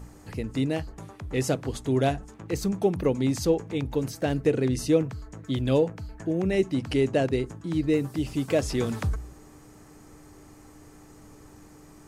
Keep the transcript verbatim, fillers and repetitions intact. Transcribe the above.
Argentina, esa postura es un compromiso en constante revisión y no una etiqueta de identificación.